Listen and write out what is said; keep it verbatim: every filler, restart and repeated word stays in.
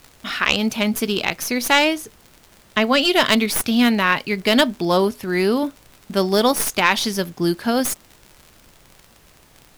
high intensity exercise, I want you to understand that you're going to blow through the little stashes of glucose